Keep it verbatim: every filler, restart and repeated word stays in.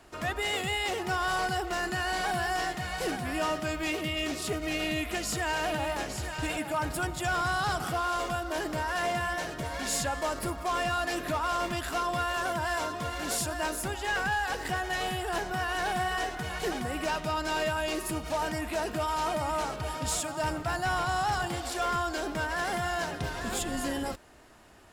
ببین آل منه بیا ببین چه میکشه پیکان تو جا خواب منه شبا تو پایان کا میخوام شدم سوژه خنه همه نگهبانای تو پارکگاه شدن بلای جان من چیزی